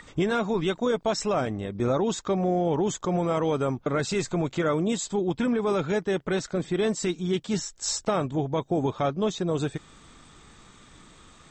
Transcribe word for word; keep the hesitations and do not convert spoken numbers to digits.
І нагул, якое пасланне беларускаму, рускаму народам, расійскаму кіраўніцтву утрымлівала гэтая прэс-канферэнцыя і які стан двухбаковых адносінаў зафіксаваў?